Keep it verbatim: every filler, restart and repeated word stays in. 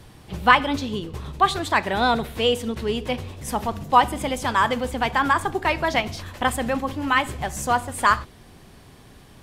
Vai Grande Rio. Posta no Instagram, no Face, no Twitter. Sua foto pode ser selecionada e você vai estar na Sapucaí com a gente. Para saber um pouquinho mais, é só acessar